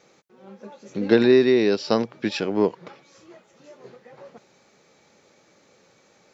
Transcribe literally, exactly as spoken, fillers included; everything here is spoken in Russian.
галерея санкт петербург